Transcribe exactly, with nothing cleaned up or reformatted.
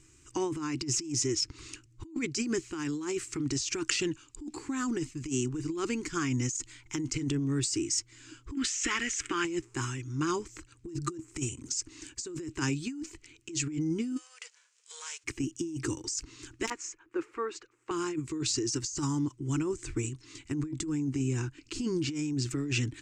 all thy diseases? Who redeemeth thy life from destruction? Who crowneth thee with loving kindness and tender mercies? Who satisfieth thy mouth with good things, so that thy youth is renewed like the eagles? That's the first five verses of Psalm one oh three, and we're doing the uh, King James Version.